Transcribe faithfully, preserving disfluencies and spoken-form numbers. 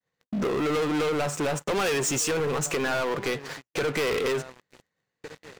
lo, lo, lo, las, las tomas de decisiones más que nada, porque creo que es